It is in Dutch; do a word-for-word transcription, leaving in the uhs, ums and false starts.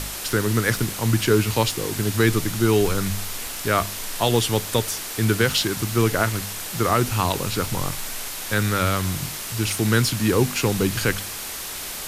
Maar ik ben echt een ambitieuze gast ook. En ik weet wat ik wil. En ja, alles wat dat in de weg zit, dat wil ik eigenlijk eruit halen, zeg maar. En um, dus voor mensen die ook zo'n beetje gek